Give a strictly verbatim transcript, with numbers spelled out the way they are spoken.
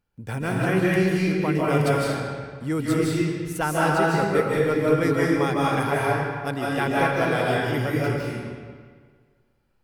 Dhananjay TV पनि गर्छ। यो जित सामाजिक र व्यक्तिगत दुवै रूपमा ग्राहक अनि व्यापारका लागि बृहत् थियो।